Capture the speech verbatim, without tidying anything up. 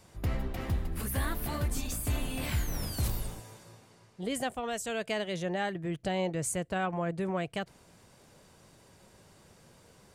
Vos infos d'ici. Les informations locales régionales, bulletin de sept heures moins deux moins quatre.